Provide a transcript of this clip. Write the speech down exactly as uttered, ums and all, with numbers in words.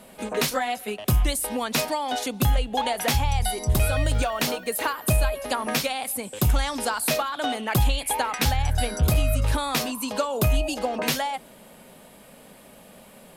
through the traffic. This one strong should be labeled as a hazard. Some of y'all niggas hot psych, I'm gassing. Clowns, I spot them and I can't stop laughing. Easy come, easy go, Evie gon' be laughing.